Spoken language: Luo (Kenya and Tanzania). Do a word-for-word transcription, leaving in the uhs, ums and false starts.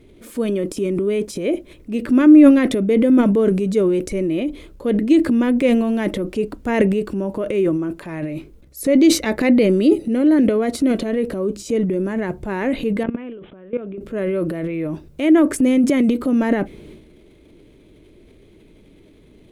fwenyo tiend weche, gik mamiyo ng'ato bedo mabor gi jowetene, kod gik ma geng'o ng'ato kik par gik moko e yo makare. Swedish Academy nolando wachno tarik auchiel dwe mar apar higa mar aluf ariyo gi piero ariyo gariyo. Enox ne en jandiko mar